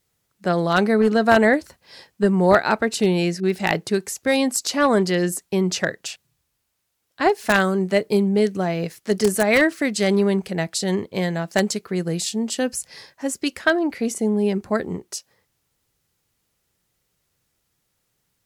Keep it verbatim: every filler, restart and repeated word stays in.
The longer we live on earth, the more opportunities we've had to experience challenges in church. I've found that in midlife, the desire for genuine connection and authentic relationships has become increasingly important.